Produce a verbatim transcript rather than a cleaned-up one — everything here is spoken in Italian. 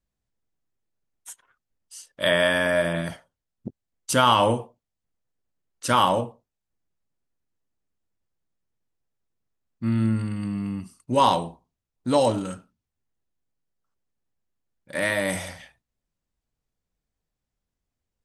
Eh, ciao, ciao. Mm, wow, LOL. Eh,